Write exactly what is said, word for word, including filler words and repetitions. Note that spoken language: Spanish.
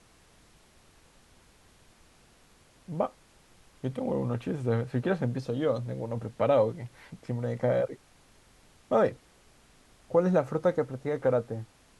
Va, yo tengo unos chistes. Si quieres empiezo yo. Tengo uno preparado que siempre me cae de risa. A ver, ¿cuál es la fruta que practica karate?